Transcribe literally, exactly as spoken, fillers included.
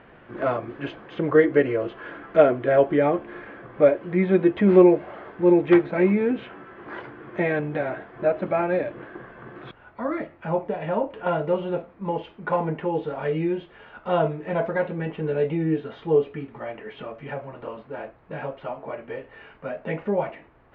Um, just some great videos um, to help you out. But these are the two little little jigs I use, and uh, that's about it. Alright, I hope that helped. Uh, those are the most common tools that I use. Um, and I forgot to mention that I do use a slow speed grinder, so if you have one of those, that, that helps out quite a bit. But thanks for watching.